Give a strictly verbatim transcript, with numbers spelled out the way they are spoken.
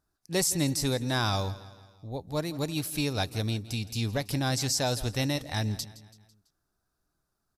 listening to it now, what what do, what do you feel like? I mean, do do you recognize yourselves within it? And